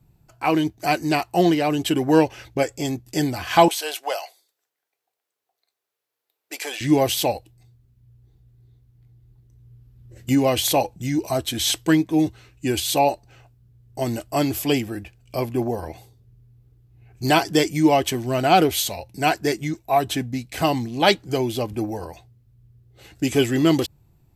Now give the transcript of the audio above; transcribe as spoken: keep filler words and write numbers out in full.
out in, uh, not only out into the world, but in, in the house as well. Because you are salt. You are salt. You are to sprinkle your salt on the unflavored of the world. Not that you are to run out of salt. Not that you are to become like those of the world. Because remember,